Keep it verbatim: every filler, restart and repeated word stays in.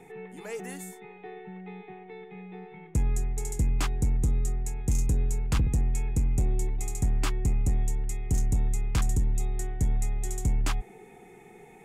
You made this?